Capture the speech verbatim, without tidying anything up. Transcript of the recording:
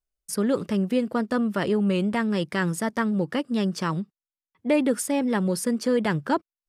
Số lượng thành viên quan tâm và yêu mến đang ngày càng gia tăng một cách nhanh chóng. Đây được xem là một sân chơi đẳng cấp,